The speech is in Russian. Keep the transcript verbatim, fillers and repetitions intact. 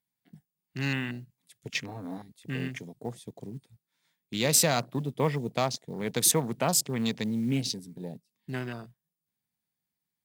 М. Типа, чё, ага, типа, у М. чуваков всё круто. И я ся оттуда тоже вытаскивал. И это всё вытаскивание- это не месяц, блядь. Ну да.